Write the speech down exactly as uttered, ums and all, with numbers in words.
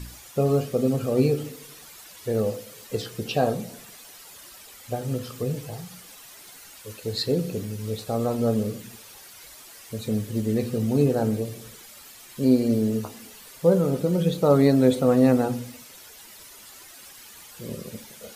Todos podemos oír, pero escuchar, darnos cuenta, porque sé que me está hablando a mí, es un privilegio muy grande. Y bueno, lo que hemos estado viendo esta mañana,